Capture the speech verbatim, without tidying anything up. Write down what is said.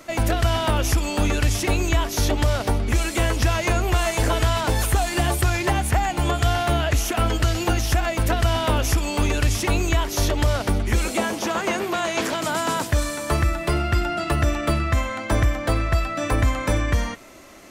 Şeytana şu yürüşün yaxşı mı? Yürgen cayın meykana. Söyle söyle sen bana, işandın mı şeytana? Şu yürüşün yaxşı mı? Yürgen cayın meykana.